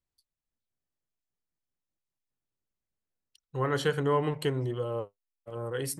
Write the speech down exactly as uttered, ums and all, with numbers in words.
وانا شايف ان هو ممكن يبقى رئيس